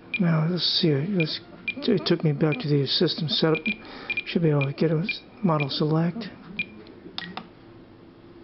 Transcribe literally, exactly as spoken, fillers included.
Now let's see, let's, it took me back to the system setup. Should be able to get a model select.